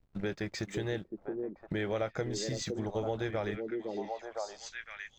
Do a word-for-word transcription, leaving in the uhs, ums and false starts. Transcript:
devait être exceptionnel. Mais voilà, comme ici, si vous le revendez vers les